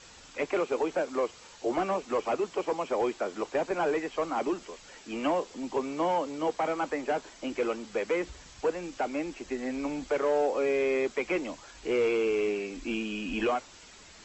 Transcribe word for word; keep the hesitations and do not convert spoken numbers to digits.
Es que los egoístas, los humanos, los adultos somos egoístas. Los que hacen las leyes son adultos y no, no, no paran a pensar en que los bebés pueden también, si tienen un perro eh, pequeño eh, y, y lo hacen